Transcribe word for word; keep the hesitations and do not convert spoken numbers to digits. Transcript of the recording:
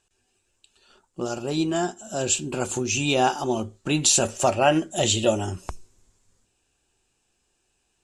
La reina es refugia amb el príncep Ferran a Girona.